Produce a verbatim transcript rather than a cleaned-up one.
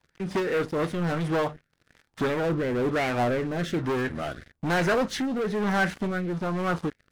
که ارتباطتون هنوز با جناب بابایی برقرار نشده. بله. نظرت چی بود راجع به حرفی که من گفتم؟ من